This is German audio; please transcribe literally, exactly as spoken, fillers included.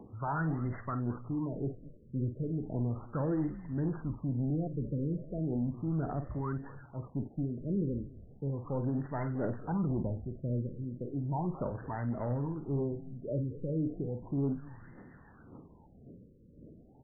wahnsinnig spannendes Thema ist. Wir können mit einer Story Menschen viel mehr begeistern und viel mehr abholen als mit vielen anderen äh, Vorgehensweisen als andere beispielsweise in Monster aus meinen Augen, äh, eine Story zu erzählen,